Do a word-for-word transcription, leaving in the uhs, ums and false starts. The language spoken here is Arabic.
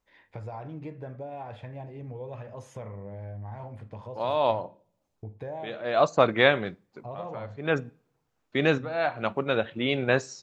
فزعلانين جدا بقى عشان يعني ايه الموضوع ده هيأثر آه، معاهم في التخصص اه وبتاع. هيأثر جامد. اه ف- طبعا. ففي ناس في ناس بقى احنا كنا داخلين ناس